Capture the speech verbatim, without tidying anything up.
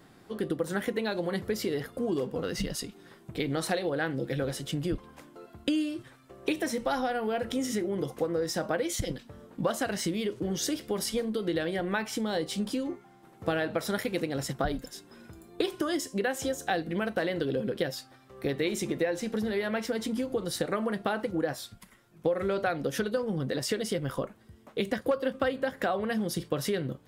que tu personaje tenga como una especie de escudo, por decir así, que no sale volando, que es lo que hace Chinkyu. Y estas espadas van a durar quince segundos. Cuando desaparecen, vas a recibir un seis por ciento de la vida máxima de Chinkyu para el personaje que tenga las espaditas. Esto es gracias al primer talento que lo desbloqueas, que te dice que te da el seis por ciento de la vida máxima de Chinkyu. Cuando se rompe una espada te curás. Por lo tanto, yo lo tengo con constelaciones y es mejor. Estas cuatro espaditas, cada una es un seis por ciento.